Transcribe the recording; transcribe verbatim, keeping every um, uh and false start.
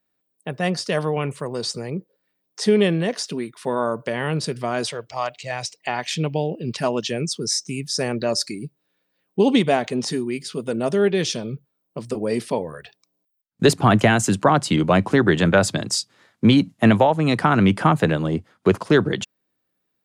And thanks to everyone for listening. Tune in next week for our Barron's Advisor podcast, Actionable Intelligence with Steve Sandusky. We'll be back in two weeks with another edition of The Way Forward. This podcast is brought to you by ClearBridge Investments. Meet an evolving economy confidently with ClearBridge.